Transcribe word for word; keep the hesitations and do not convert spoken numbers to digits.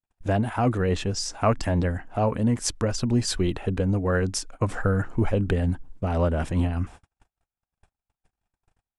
Then how gracious, how tender, how inexpressibly sweet had been the words of her who had been Violet Effingham.